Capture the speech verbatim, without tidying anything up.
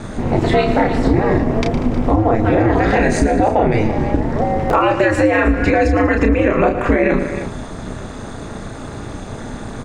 It's really first. Yeah. Oh my god, that kind of snuck up on me. Oh, look, there's a, um, do you guys remember at the meetup? Look, creative.